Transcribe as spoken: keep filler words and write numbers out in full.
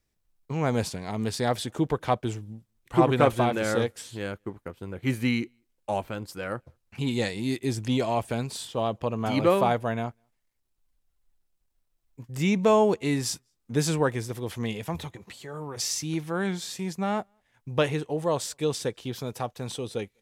Who am I missing? I'm missing obviously Cooper Kupp is probably Cooper not five to six. Yeah, Cooper Kupp's in there. He's the offense there. He yeah, he is the offense. So I put him at like five right now. Debo is this is where it gets difficult for me. If I'm talking pure receivers, he's not. But his overall skill set keeps him in the top ten. So it's like